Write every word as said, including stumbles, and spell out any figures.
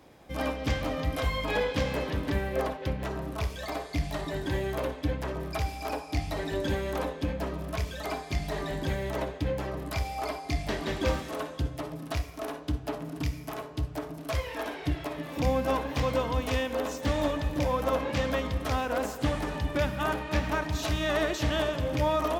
ما رو